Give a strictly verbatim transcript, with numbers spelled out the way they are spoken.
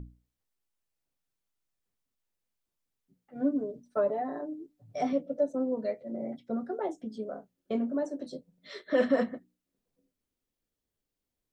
Uhum. Fora a reputação do lugar também, né? Tipo, eu nunca mais pedi lá. Eu nunca mais vou pedir.